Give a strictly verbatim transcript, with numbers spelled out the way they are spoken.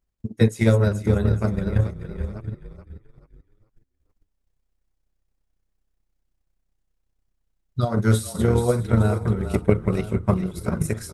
intensidad durante años pandemia. No, yo, yo entrenaba con el equipo del colegio cuando estaba en sexto.